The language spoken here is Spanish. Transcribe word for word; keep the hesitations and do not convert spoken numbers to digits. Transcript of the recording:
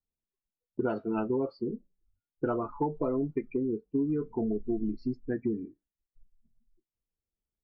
Tras graduarse, trabajó para un pequeño estudio como publicista junior.